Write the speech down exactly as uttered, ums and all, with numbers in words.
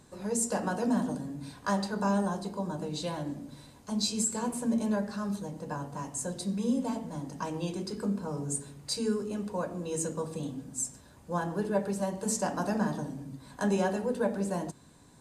Her stepmother, Madeline, and her biological mother, Jeanne. And she's got some inner conflict about that. So to me, that meant I needed to compose two important musical themes. One would represent the stepmother, Madeline, and the other would represent